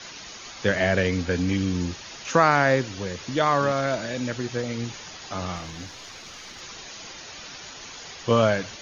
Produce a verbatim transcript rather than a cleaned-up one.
they're adding the new tribe with Yara and everything. Um, but